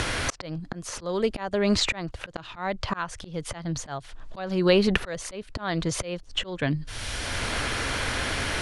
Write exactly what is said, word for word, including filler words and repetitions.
and slowly gathering strength for the hard task he had set himself, while he waited for a safe time to save the children.